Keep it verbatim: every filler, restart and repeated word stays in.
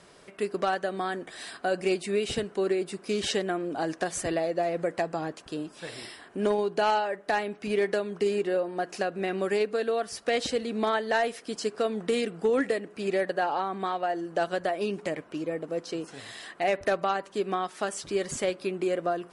के बाद अमान ग्रेजुएशन पोर एजुकेशन हम अलता सलायदा है बटा बात के नो दा टाइम पीरियड हम डेर मतलब मेमोरेबल और स्पेशली माँ लाइफ की चिकम डेर गोल्डन पीरियड दा आ मावल दा गदा इंटर पीरियड बचे एप्टा बात के माँ फर्स्ट ईयर सेकंड ईयर वाल